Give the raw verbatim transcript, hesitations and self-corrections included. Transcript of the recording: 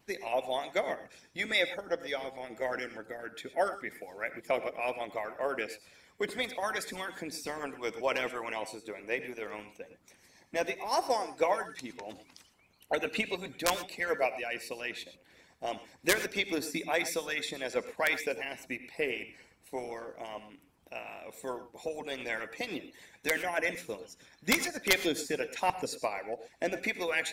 the avant-garde. You may have heard of the avant-garde in regard to art before, right? We talk about avant-garde artists, which means artists who aren't concerned with what everyone else is doing. They do their own thing. Now, the avant-garde people are the people who don't care about the isolation. Um, they're the people who see isolation as a price that has to be paid for um, uh, for holding their opinion. They're not influenced. These are the people who sit atop the spiral, and the people who actually